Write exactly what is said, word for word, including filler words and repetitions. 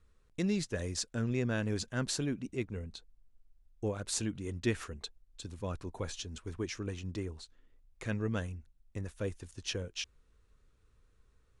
In these days, only a man who is absolutely ignorant or absolutely indifferent to the vital questions with which religion deals can remain in the faith of the Church.